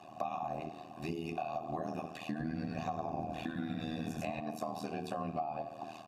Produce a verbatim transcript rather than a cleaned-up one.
by the uh, where the period, how long the period is, and it's also determined by